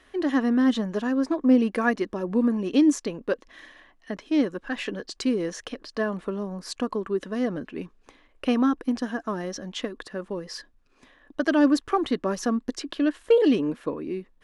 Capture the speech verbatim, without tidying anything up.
to have imagined that I was not merely guided by womanly instinct, but, and here the passionate tears, kept down for long, struggled with vehemently, came up into her eyes and choked her voice, but that I was prompted by some particular feeling for you.